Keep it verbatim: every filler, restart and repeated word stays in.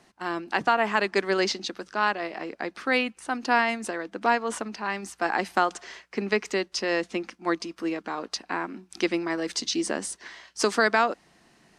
Um, I thought I had a good relationship with God. I, I, I prayed sometimes, I read the Bible sometimes, but I felt convicted to think more deeply about um, giving my life to Jesus. So for about